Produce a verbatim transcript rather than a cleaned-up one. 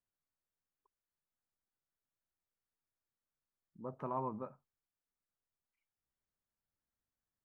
بطل عبط بقى.